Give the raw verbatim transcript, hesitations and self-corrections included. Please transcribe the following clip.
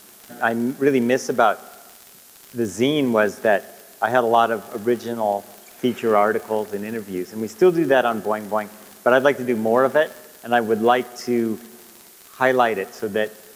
I really miss about the zine was that I had a lot of original feature articles and interviews, and we still do that on Boing Boing, but I'd like to do more of it, and I would like to highlight it so that